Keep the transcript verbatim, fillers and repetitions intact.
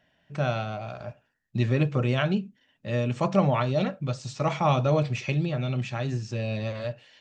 كديفيلوبر يعني آه، لفتره معينه. بس الصراحه دوت مش حلمي يعني. انا مش عايز آه،